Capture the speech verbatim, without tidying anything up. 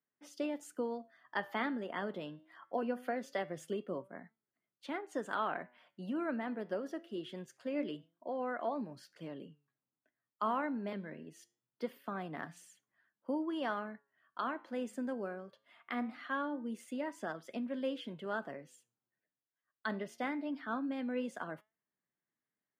day at school, a family outing, or your first ever sleepover. Chances are you remember those occasions clearly or almost clearly. Our memories define us, who we are, our place in the world, and how we see ourselves in relation to others. Understanding how memories are